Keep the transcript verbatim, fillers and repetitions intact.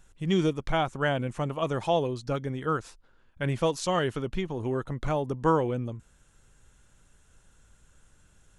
He knew that the path ran in front of other hollows dug in the earth, and he felt sorry for the people who were compelled to burrow in them.